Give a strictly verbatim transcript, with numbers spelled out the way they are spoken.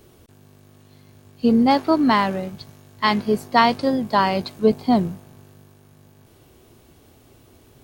He never married, and his title died with him.